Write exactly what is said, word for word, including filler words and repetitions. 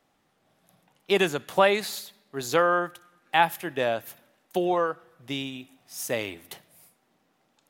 It is a place reserved after death for the saved.